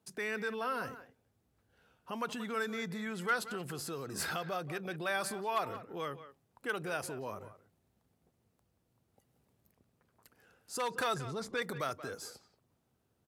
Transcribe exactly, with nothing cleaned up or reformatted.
stand in line? How much are you going to need to use restroom facilities? How about getting a glass of water or get a glass of water? So cousins, let's think about this.